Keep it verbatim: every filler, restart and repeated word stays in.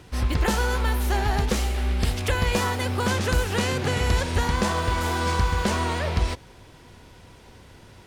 Відправила меседж, що я не хочу жити.